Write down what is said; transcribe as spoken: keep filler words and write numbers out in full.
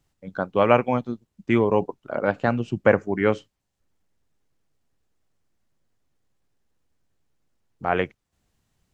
Me encantó hablar con esto contigo, bro, porque la verdad es que ando súper furioso. Vale.